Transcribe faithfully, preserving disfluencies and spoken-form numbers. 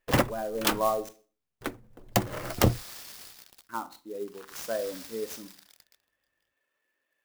wherein lies perhaps be able to say and hear some